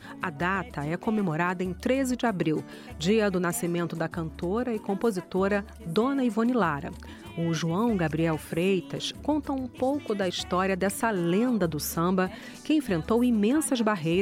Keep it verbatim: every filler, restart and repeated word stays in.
A data é comemorada em treze de abril, dia do nascimento da cantora e compositora Dona Ivone Lara. O João Gabriel Freitas conta um pouco da história dessa lenda do samba que enfrentou imensas barreiras